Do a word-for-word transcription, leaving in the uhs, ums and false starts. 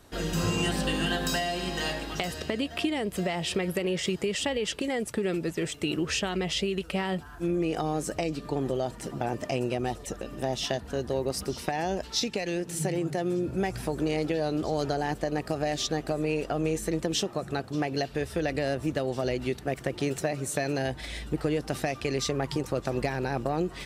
Ezt pedig kilenc vers megzenésítéssel és kilenc különböző stílussal mesélik el. Mi az Egy gondolat bánt engemet verset dolgoztuk fel. Sikerült szerintem megfogni egy olyan oldalát ennek a versnek, ami, ami szerintem sokaknak meglepő, főleg videóval együtt megtekintve, hiszen mikor jött a felkérés, én már kint voltam Gánában.